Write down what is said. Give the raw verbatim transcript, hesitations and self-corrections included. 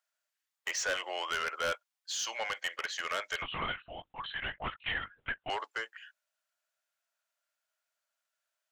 es algo de verdad sumamente impresionante, no solo en el fútbol, sino en cualquier deporte.